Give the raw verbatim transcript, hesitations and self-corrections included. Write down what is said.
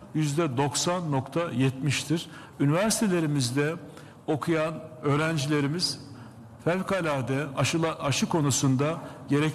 yüzde doksan nokta yetmiştir. Üniversitelerimizde okuyan öğrencilerimiz fevkalade aşı, aşı konusunda gerek